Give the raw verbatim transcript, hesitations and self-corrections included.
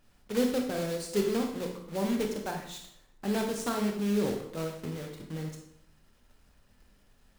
The little fellows did not look one bit abashed. Another sign of New York, Dorothy noted mentally.